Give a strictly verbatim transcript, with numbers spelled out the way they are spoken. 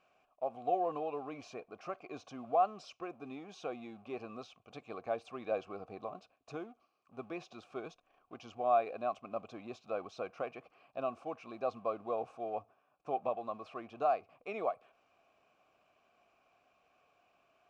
of Law and Order Reset. The trick is to, one, spread the news so you get, in this particular case, three days' worth of headlines. Two, the best is first, which is why announcement number two yesterday was so tragic and unfortunately doesn't bode well for thought bubble number three today. Anyway,